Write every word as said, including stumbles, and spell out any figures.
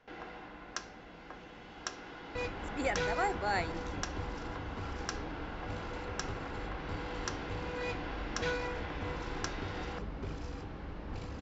Сбер, давай баиньки.